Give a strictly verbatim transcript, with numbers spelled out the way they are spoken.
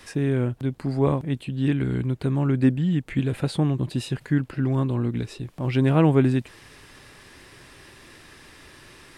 c'est euh, de pouvoir étudier le, notamment le débit et puis la façon dont il circule plus loin dans le glacier. En général, on va les étudier.